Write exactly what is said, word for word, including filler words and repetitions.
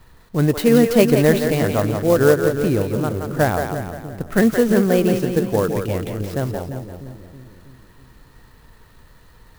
When the two had taken their stand on the border of the field among the crowd, the princes and ladies of the court began to assemble.